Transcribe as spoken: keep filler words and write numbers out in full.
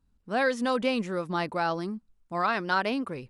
There is no danger of my growling, for I am not angry.